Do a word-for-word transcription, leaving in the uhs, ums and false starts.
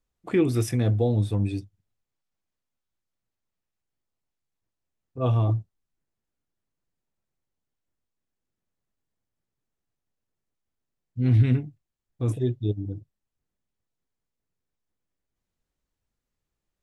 Tranquilos, assim, né? Bons, vamos dizer. Aham. Uhum. Com certeza.